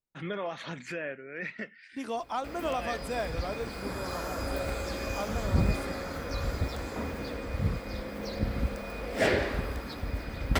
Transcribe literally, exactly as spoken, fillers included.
Almeno la fa zero. Eh. Dico, almeno la fa zero, la Red Bull la fa zero. Almeno la fa zero.